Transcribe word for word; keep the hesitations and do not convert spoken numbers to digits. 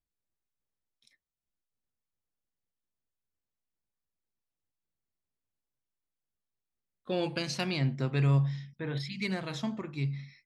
como pensamiento, pero, pero sí tienes razón porque